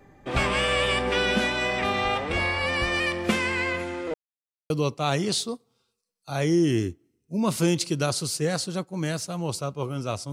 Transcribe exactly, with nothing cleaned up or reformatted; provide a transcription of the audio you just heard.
Adotar isso, aí uma frente que dá sucesso já começa a mostrar para a organização